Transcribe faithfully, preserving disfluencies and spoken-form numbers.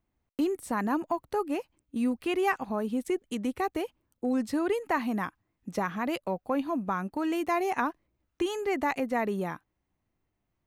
ᱤᱧ ᱥᱟᱱᱟᱢ ᱚᱠᱛᱚ ᱜᱮ ᱤᱭᱩᱠᱮ ᱨᱮᱭᱟᱜ ᱦᱚᱭᱦᱤᱸᱥᱤᱫᱽ ᱤᱫᱤ ᱠᱟᱛᱮ ᱩᱞᱡᱷᱟᱹᱣ ᱨᱮᱧ ᱛᱟᱦᱮᱱᱟ, ᱡᱟᱦᱟᱸᱨᱮ ᱚᱠᱚᱭ ᱦᱚᱸ ᱵᱟᱝ ᱠᱚ ᱞᱟᱹᱭ ᱫᱟᱲᱮᱭᱟᱜᱼᱟ ᱛᱤᱱᱨᱮ ᱫᱟᱜ ᱮ ᱡᱟᱹᱲᱤᱭᱟ ᱾